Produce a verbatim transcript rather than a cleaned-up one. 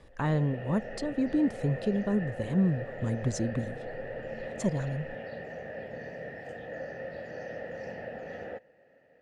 And what have you been thinking about them, my busy bee? Said Alan.